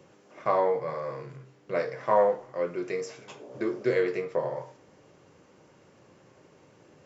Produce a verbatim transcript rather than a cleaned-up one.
how um like how I'll do things do do everything for